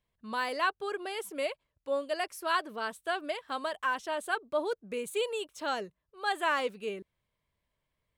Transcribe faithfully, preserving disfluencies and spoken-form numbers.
मायलापुर मेसमे पोंगलक स्वाद वास्तवमे हमर आशासँ बहुत बेसी नीक छल। मजा आबि गेल।